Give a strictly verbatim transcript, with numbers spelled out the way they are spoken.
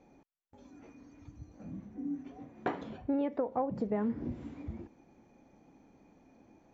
нету а у тебя